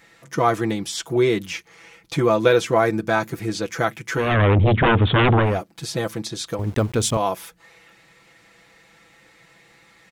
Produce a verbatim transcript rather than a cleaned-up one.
driver named Squidge to uh, let us ride in the back of his uh, tractor trailer, and he drove us all the way up to San Francisco and dumped us off.